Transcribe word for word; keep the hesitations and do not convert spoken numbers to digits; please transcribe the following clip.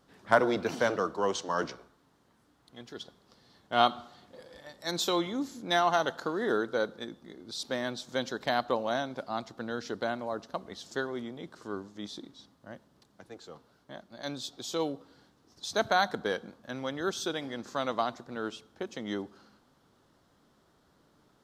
How do we defend our gross margin? Interesting. Um, and so you've now had a career that spans venture capital and entrepreneurship and large companies, fairly unique for V Cs, right? I think so. Yeah. And so step back a bit, and when you're sitting in front of entrepreneurs pitching you,